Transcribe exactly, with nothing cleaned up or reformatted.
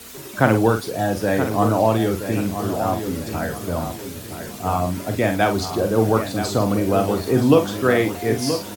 kind of works as a an audio theme throughout the entire film. Um, again, that was that works on so many levels. It looks great. It's